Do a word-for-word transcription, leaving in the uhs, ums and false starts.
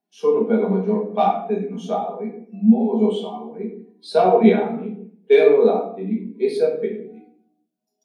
sono per la maggior parte dinosauri, mosasauri, sauriani, pterodattili e serpenti.